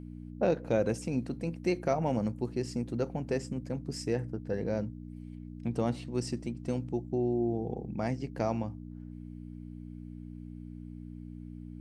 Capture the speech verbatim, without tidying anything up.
Ah, cara, assim, tu tem que ter calma, mano, porque assim, tudo acontece no tempo certo, tá ligado? Então acho que você tem que ter um pouco mais de calma.